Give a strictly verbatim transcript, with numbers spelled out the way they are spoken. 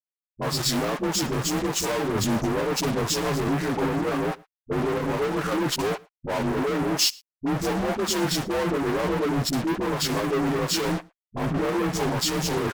Asesinatos, situaciones fraudes, vinculados con personas de origen colombiano, el gobernador de Jalisco, Pablo Lemus, informó que solicitó al delegado del Instituto Nacional de Migración ampliar la información sobre